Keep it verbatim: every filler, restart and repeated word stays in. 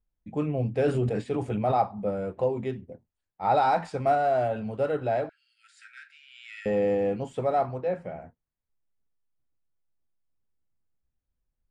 يكون ممتاز وتأثيره في الملعب آه، قوي جدا، على عكس ما المدرب لعبه آه، نص ملعب مدافع.